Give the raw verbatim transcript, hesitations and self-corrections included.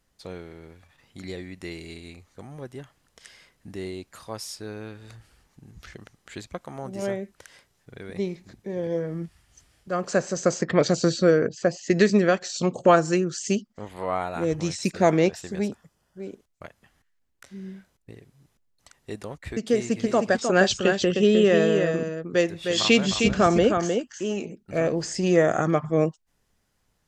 Euh, il y a eu des, comment on va dire, des cross, euh, je, je sais pas comment on dit ça. Ouais. Oui, oui. Des, euh, donc, ça, ça, ça, c'est comment, ça, ça, ça, ça- c'est deux univers qui se sont croisés aussi. Voilà, Le ouais, D C c'est ouais, Comics, c'est bien ça. oui. Oui. Ouais. Mm. Et, et donc, euh, C'est qui- c'est qui ton personnage préféré euh, ben, de chez chez Marvel? D C Comics et euh, aussi euh, à Marvel?